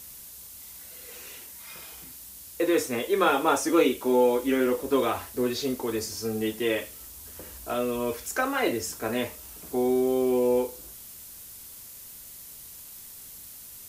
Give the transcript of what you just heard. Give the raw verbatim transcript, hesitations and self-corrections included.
えっとですね、今まあすごいこういろいろことが同時進行で進んでいて、あのふつかまえですかね、こう